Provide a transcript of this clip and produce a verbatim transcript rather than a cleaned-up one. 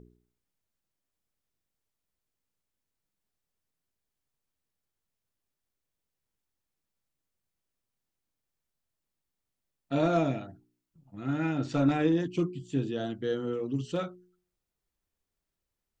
Ha, ha, sanayiye çok gideceğiz yani B M W olursa.